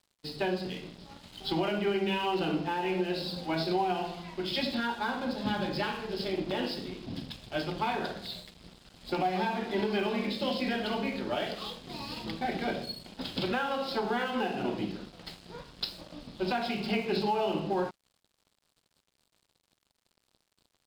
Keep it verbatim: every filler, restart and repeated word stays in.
density. So what I'm doing now is I'm adding this Wesson oil, which just ha happens to have exactly the same density as the pyrites. So if I have it in the middle, you can still see that middle beaker, right? Okay, good. But now let's surround that middle beaker. Let's actually take this oil and pour it